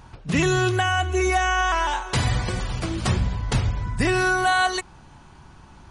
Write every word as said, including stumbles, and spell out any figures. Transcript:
दिल ना दिया दिल